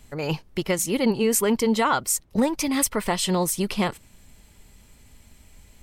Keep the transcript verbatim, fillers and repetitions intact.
for me, because you didn't use LinkedIn Jobs. LinkedIn has professionals you can't